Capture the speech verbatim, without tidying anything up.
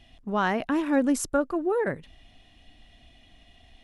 Why, I hardly spoke a word.